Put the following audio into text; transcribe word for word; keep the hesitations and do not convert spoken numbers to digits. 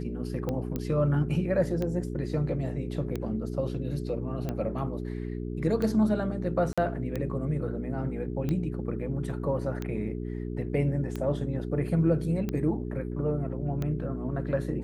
y no sé cómo funcionan. Y gracias a esa expresión que me has dicho, que cuando Estados Unidos estornuda nos enfermamos. Y creo que eso no solamente pasa a nivel económico, también a nivel político, porque hay muchas cosas que dependen de Estados Unidos. Por ejemplo, aquí en el Perú, recuerdo en algún momento en una clase de